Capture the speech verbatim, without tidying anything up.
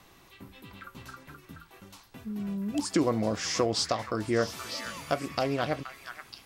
Let's do one more Showstopper here. I, I mean, I haven't